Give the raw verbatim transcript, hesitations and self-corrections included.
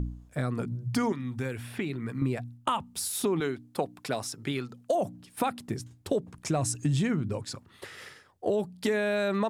En dunderfilm med absolut toppklassbild och faktiskt toppklassljud också. Och eh, man